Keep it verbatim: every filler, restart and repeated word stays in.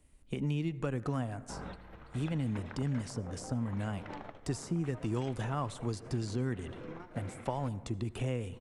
It needed but a glance, even in the dimness of the summer night, to see that the old house was deserted and falling to decay.